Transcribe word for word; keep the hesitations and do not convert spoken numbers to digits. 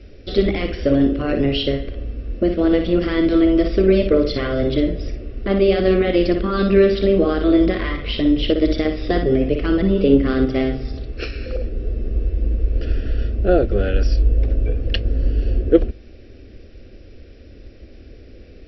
An excellent partnership, with one of you handling the cerebral challenges, and the other ready to ponderously waddle into action should the test suddenly become an eating contest. Oh, Gladys. Oop.